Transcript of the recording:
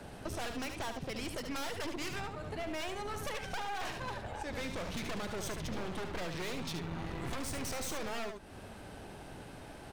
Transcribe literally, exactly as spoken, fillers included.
Sara, como é que tá? Tá feliz? Tá demais? Tá incrível? Tô tremendo, não sei o que falar. Esse evento aqui que a Microsoft montou pra gente foi sensacional.